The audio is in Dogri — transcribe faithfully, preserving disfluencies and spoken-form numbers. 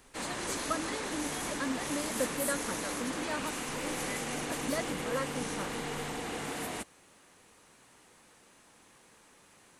पंद्रह घंटे के अंदर मेरे बच्चे का खाता खुल गया। बड़ा खुश था।